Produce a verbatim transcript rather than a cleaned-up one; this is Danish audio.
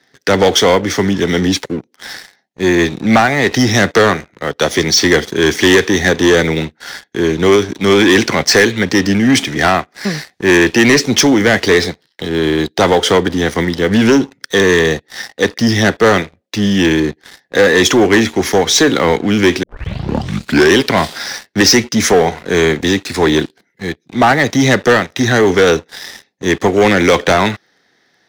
der vokser op i familier med misbrug. Øh, mange af de her børn, og der findes sikkert øh, flere, det her det er nogle, øh, noget, noget ældre tal, men det er de nyeste, vi har. Mm. Øh, det er næsten to i hver klasse, øh, der vokser op i de her familier. Vi ved, øh, at de her børn, de øh, er i stor risiko for selv at udvikle bliver ældre, hvis ikke de får, øh, hvis ikke de får hjælp. Øh, mange af de her børn, de har jo været øh, på grund af lockdown,